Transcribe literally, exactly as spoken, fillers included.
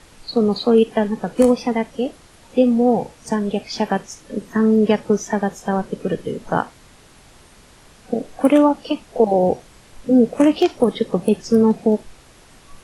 その、そういったなんか描写だけでも残虐さが、残虐さが伝わってくるというか、これは結構、うん、これ結構ちょっと別の方